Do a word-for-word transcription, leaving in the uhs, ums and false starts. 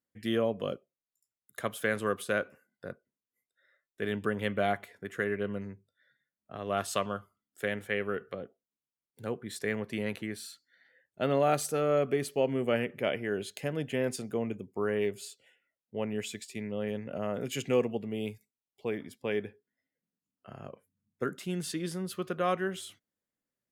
deal, but Cubs fans were upset that they didn't bring him back. They traded him in uh, last summer. Fan favorite, but nope, he's staying with the Yankees. And the last uh, baseball move I got here is Kenley Jansen going to the Braves, one year, sixteen million dollars. Uh, it's just notable to me. Play, he's played uh, thirteen seasons with the Dodgers.